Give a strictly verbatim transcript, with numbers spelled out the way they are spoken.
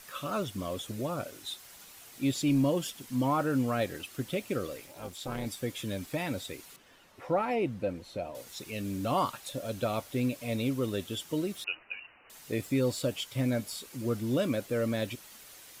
cosmos was. You see, most modern writers, particularly of science fiction and fantasy, pride themselves in not adopting any religious beliefs. They feel such tenets would limit their imagination.